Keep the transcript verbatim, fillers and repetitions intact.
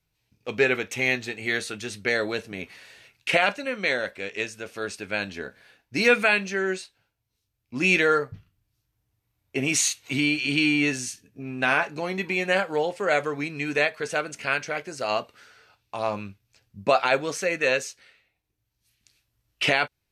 a bit of a tangent here, so just bear with me. Captain America is the first Avenger. The Avengers leader, and he's, he he is not going to be in that role forever. We knew that. Chris Evans' contract is up. Um, but I will say this. Cap